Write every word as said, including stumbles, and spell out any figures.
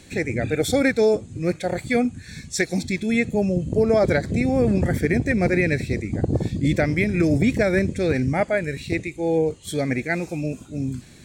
atlética, pero sobre todo nuestra región se constituye como un polo atractivo, un referente en materia energética, y también lo ubica dentro del mapa energético sudamericano como un